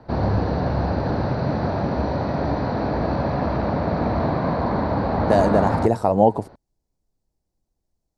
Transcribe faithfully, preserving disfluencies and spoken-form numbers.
ده ده انا هحكي لك على موقف